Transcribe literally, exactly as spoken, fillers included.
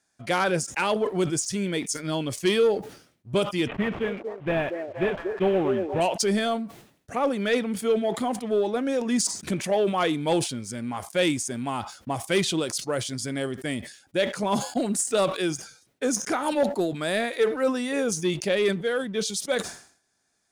guidance outward with his teammates and on the field, but the attention that this story brought to him probably made him feel more comfortable. Well, let me at least control my emotions and my face and my my facial expressions and everything. That clone stuff is is comical, man. It really is, D K, and very disrespectful.